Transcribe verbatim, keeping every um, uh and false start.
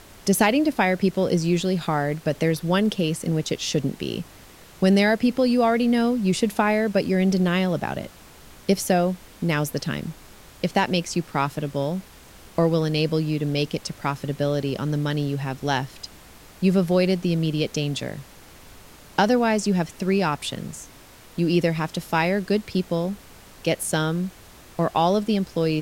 Deciding to fire people is usually hard, but there's one case in which it shouldn't be. When there are people you already know you should fire, but you're in denial about it. If so, now's the time. If that makes you profitable, or will enable you to make it to profitability on the money you have left, you've avoided the immediate danger. Otherwise, you have three options. You either have to fire good people, get some, or all of the employees